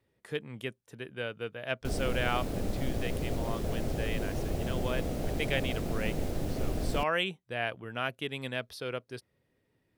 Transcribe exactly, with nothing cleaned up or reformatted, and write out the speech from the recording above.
couldn't get to the, the, the, the episode out, and Tuesday came along Wednesday, and I said, you know what? I think I need a break. So sorry that we're not getting an episode up this